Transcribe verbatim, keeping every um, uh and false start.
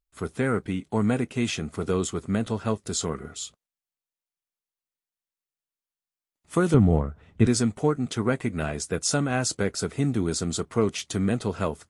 for therapy or medication for those with mental health disorders. Furthermore, it is important to recognize that some aspects of Hinduism's approach to mental health